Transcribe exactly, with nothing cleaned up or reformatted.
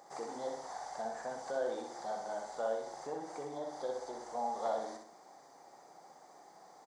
Caminette, un chantaille, un vinçaille, que le cagnette t'effondra.